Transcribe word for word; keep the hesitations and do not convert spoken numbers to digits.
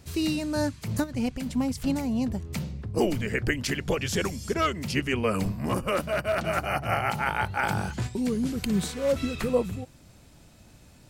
fina, ou de repente mais fina ainda. Ou de repente ele pode ser um grande vilão. Ou ainda, quem sabe, aquela voz...